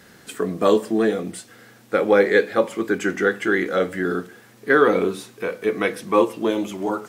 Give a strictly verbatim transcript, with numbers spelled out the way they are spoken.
from both limbs. That way it helps with the trajectory of your arrows. It makes both limbs work